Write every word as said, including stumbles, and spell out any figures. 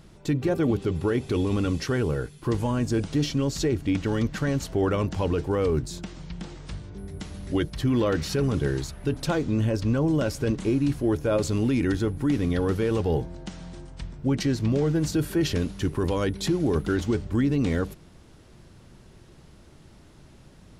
together with the braked aluminum trailer, provides additional safety during transport on public roads. With two large cylinders, the Titan has no less than eighty-four thousand liters of breathing air available, which is more than sufficient to provide two workers with breathing air